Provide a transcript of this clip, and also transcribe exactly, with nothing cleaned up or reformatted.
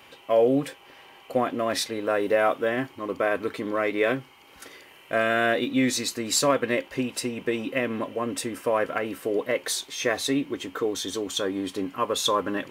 old, quite nicely laid out there, not a bad looking radio. Uh, it uses the Cybernet P T B M one two five A four X chassis, which of course is also used in other Cybernet